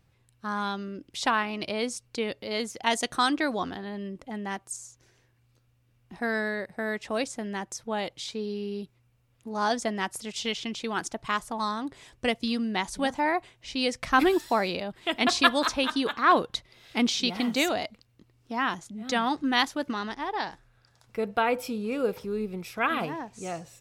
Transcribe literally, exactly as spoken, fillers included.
um, Shine is do is as a Condor woman, and and that's her her choice, and that's what she loves, and that's the tradition she wants to pass along. But if you mess yeah. with her, she is coming for you, and she will take you out, and she yes. can do it. Yes. Yeah. Don't mess with Mama Etta. Goodbye to you if you even try. Yes. Yes.